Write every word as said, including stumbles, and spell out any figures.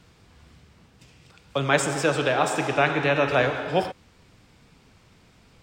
Und meistens ist ja so der erste Gedanke, der da gleich hochkommt,